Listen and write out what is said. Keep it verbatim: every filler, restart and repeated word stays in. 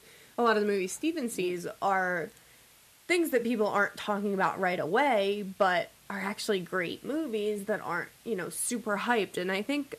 a lot of the movies Stephen sees are things that people aren't talking about right away, but are actually great movies that aren't, you know, super hyped. And I think